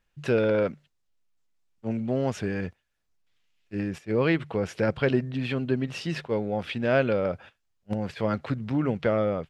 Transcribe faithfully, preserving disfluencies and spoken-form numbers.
Euh, donc bon, c'est c'est c'est horrible quoi. C'était après l'illusion de deux mille six quoi, où en finale, euh, on- sur un coup de boule, on perd.